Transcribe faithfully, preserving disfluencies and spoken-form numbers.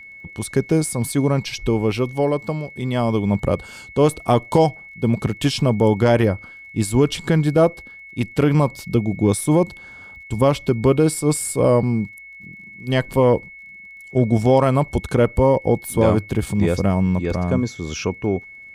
Пускайте, съм сигурен, че ще уважат волята му и няма да го направят. Тоест, ако Демократична България излъчи кандидат и тръгнат да го гласуват, това ще бъде с ам, някаква оговорена подкрепа от Слави да, Трифонов реално направена. И аз така мисля, защото